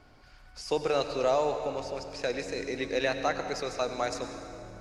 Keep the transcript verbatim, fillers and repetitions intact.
Sobrenatural, como eu sou um especialista, ele, ele ataca pessoas que sabem mais sobre